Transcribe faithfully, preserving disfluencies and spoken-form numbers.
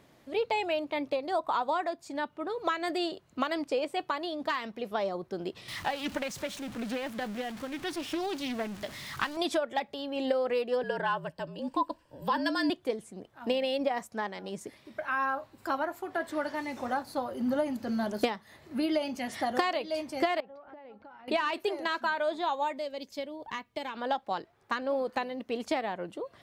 Every time ఏంటంటే అండి ఒక అవార్డు వచ్చినప్పుడు మనది మనం చేసే పని ఇంకా యాంప్లిఫై అవుతుంది. ఇప్పుడు ఎస్పెషల్లీ ఇప్పుడు జేఎఫ్డబ్ల్యూ అనుకోండి, it was a huge event. అన్ని చోట్ల టీవీలో రేడియోలో రావటం, ఇంకొక వంద మందికి తెలిసింది నేనేం చేస్తున్నాను అనేసి. ఇప్పుడు ఆ కవర్ ఫోటో చూడగానే కూడా సో ఇందులో ఇంత ఉన్నారు, వీళ్ళు ఏం చేస్తారు. Correct correct yeah I think నాకు ఆ రోజు అవార్డు ఎవరిచ్చారు, యాక్టర్ అమలా పాల్. తను తనని పిలిచారు ఆ రోజు.